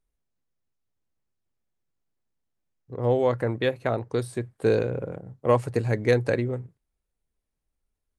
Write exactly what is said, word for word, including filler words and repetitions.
هو كان بيحكي عن قصة آه، رأفت الهجان تقريبا.